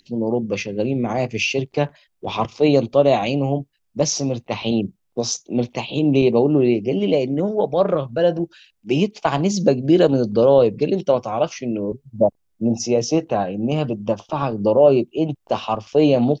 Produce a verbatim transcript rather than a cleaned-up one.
من اوروبا شغالين معايا في الشركه، وحرفيا طالع عينهم بس مرتاحين. بس مرتاحين ليه؟ بقول له ليه؟ قال لي لان هو بره في بلده بيدفع نسبه كبيره من الضرائب. قال لي انت ما تعرفش ان اوروبا من سياستها انها بتدفعك ضرائب انت حرفيا